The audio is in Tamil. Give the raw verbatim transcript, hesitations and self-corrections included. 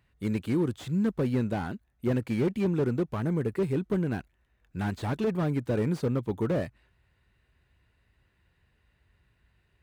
இன்னிக்கு ஒரு சின்ன பையன் தான் எனக்கு ஏடிஎம்ல இருந்து பணம் எடுக்க ஹெல்ப் பண்ணுனான். நான் சாக்லேட் வாங்கித் தரேன்னு சொன்னப்ப கூட